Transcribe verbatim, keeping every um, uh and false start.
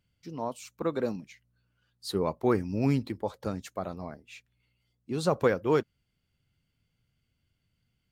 de nossos programas. Seu apoio é muito importante para nós. E os apoiadores